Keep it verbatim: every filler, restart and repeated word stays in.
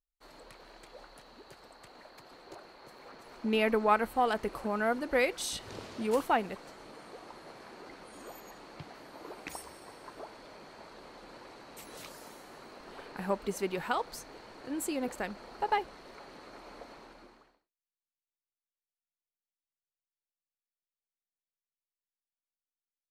Near the waterfall at the corner of the bridge, you will find it. I hope this video helps, and see you next time. Bye bye!